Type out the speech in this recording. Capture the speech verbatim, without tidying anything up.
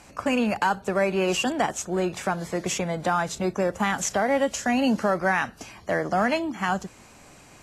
Cleaning up the radiation that's leaked from the Fukushima Daiichi nuclear plant started a training program. They're learning how to